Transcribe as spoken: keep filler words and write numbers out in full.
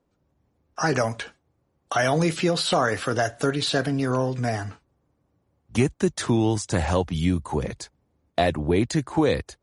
I don't. I only feel sorry for that thirty-seven-year-old man. Get the tools to help you quit at wait to quit